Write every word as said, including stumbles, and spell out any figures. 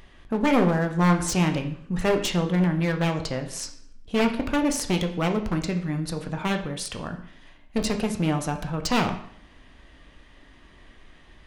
A widower of long standing, without children or near relatives, he occupied a suite of well-appointed rooms over the hardware store and took his meals at the hotel.